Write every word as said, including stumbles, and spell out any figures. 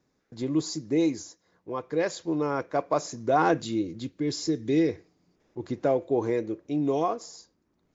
de lucidez, um acréscimo na capacidade de perceber o que está ocorrendo em nós